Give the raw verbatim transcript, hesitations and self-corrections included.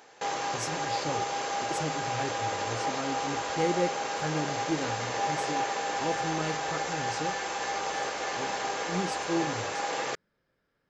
Das ist halt eine Show. Das ist halt Unterhaltung, weißt du, weil so mit Playback kann ja nicht jeder. Du kannst du auf den Mic packen, weißt du? Auch nie Strom.